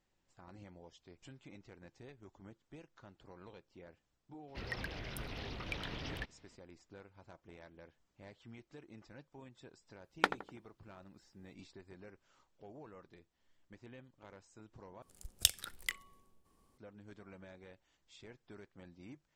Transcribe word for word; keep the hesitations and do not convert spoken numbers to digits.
Sany hem goşdy. Çünki interneti hökümet bir kontrolluk etýär. Bu spesialistler hataplayarlar. Häkimetler internet boyunca strategik bir planın üstünde işleteler, gowy bolardy. Meselem garaşsyz provatlaryny hödürlemäge şert döretmeli diýip